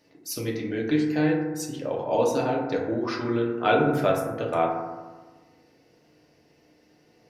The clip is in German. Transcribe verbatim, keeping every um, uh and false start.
somit die Möglichkeit, sich auch außerhalb der Hochschulen allumfassend beraten.